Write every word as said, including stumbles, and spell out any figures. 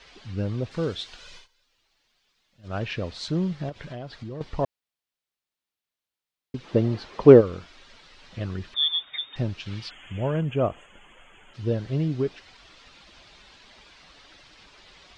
than the first, and I shall soon have to ask your pardon to make things clearer, and reflect intentions more unjust than any which